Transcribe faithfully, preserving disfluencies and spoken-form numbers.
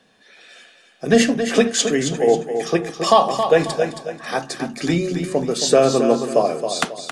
Initial clickstream or click path data had to be gleaned from the server log files.